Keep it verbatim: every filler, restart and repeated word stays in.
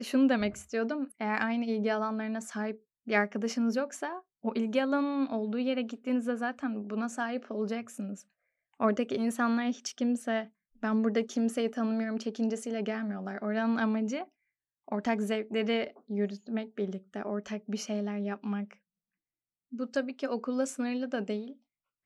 Şunu demek istiyordum, eğer aynı ilgi alanlarına sahip bir arkadaşınız yoksa o ilgi alanının olduğu yere gittiğinizde zaten buna sahip olacaksınız. Oradaki insanlar hiç kimse, ben burada kimseyi tanımıyorum çekincesiyle gelmiyorlar. Oranın amacı ortak zevkleri yürütmek birlikte, ortak bir şeyler yapmak. Bu tabii ki okulla sınırlı da değil.